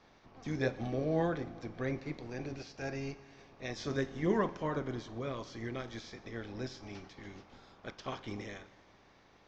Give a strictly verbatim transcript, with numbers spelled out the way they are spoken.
do that more to, to bring people into the study, and so that you're a part of it as well, so you're not just sitting here listening to a talking head.